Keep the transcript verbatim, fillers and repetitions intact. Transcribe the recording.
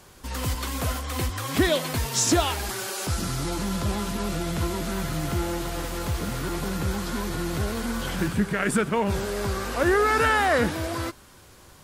Kill shot. You guys at home, are you ready?